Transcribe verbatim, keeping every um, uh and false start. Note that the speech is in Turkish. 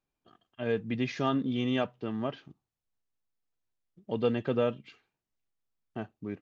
Evet, bir de şu an yeni yaptığım var. O da ne kadar... Heh, buyur.